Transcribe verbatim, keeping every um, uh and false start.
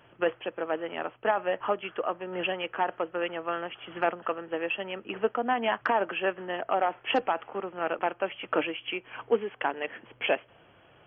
bez przeprowadzenia rozprawy. Chodzi tu o wymierzenie kar pozbawienia wolności z warunkowym zawieszeniem ich wykonania, kar grzywny oraz w przypadku równowartości korzyści uzyskanych z przestępstw.